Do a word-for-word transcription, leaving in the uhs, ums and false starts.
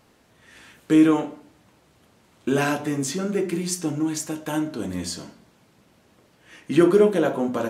Pero la atención de Cristo no está tanto en eso. Y yo creo que la comparación